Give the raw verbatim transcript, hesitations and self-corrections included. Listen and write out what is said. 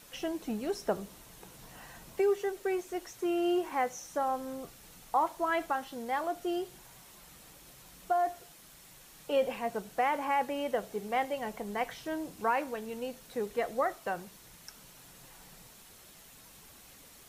to use them. Fusion three sixty has some offline functionality, but it has a bad habit of demanding a connection right when you need to get work done.